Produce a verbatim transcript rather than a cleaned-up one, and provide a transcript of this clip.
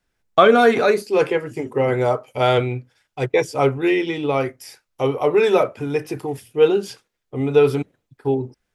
I mean, I, I used to like everything growing up. Um, I guess I really liked I, I really liked political thrillers. I mean, there was a movie called